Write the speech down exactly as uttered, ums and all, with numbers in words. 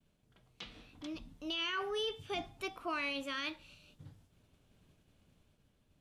N- now we put the corners on.